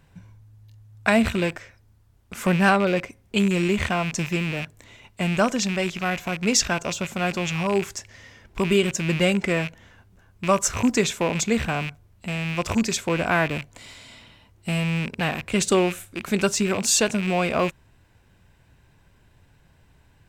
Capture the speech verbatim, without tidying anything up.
eigenlijk voornamelijk in je lichaam te vinden. En dat is een beetje waar het vaak misgaat als we vanuit ons hoofd proberen te bedenken wat goed is voor ons lichaam en wat goed is voor de aarde. En nou ja, Christel, ik vind dat ze hier ontzettend mooi over